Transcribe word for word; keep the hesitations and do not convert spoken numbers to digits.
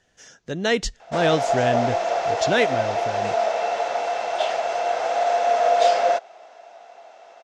The night, my old friend, or tonight, my old friend.